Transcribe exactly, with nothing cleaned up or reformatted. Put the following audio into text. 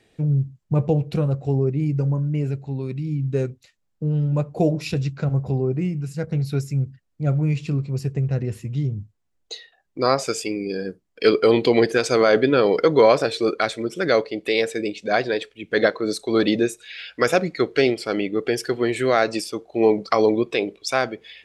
um- uma poltrona colorida, uma mesa colorida, uma colcha de cama colorida? Você já pensou assim em algum estilo que você tentaria seguir? Nossa, assim, é, eu, eu não tô muito nessa vibe, não. Eu gosto, acho, acho muito legal quem tem essa identidade, né? Tipo, de pegar coisas coloridas. Mas sabe o que eu penso, amigo? Eu penso que eu vou enjoar disso com, ao longo do tempo, sabe?